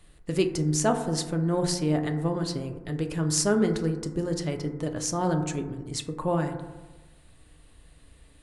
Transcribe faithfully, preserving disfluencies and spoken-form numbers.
The victim suffers from nausea and vomiting and becomes so mentally debilitated that asylum treatment is required.